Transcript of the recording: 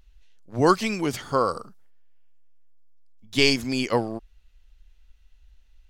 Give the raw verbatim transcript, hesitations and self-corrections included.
working with her gave me a